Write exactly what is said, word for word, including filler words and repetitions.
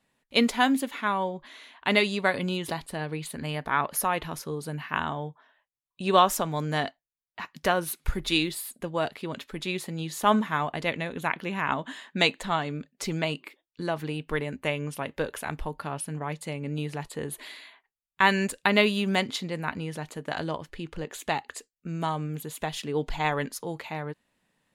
In terms of how, I know you wrote a newsletter recently about side hustles and how you are someone that does produce the work you want to produce, and you somehow, I don't know exactly how, make time to make lovely, brilliant things like books and podcasts and writing and newsletters. And I know you mentioned in that newsletter that a lot of people expect mums, especially, or parents or carers,